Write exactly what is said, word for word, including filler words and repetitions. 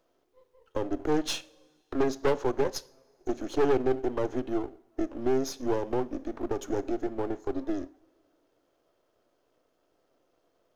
on the page. Please don't forget, if you hear your name in my video, it means you are among the people that we are giving money for the day.